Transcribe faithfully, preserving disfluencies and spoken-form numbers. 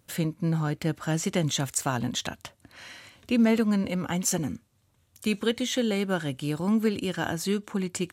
finden heute Präsidentschaftswahlen statt. Die Meldungen im Einzelnen. Die britische Labour-Regierung will ihre Asylpolitik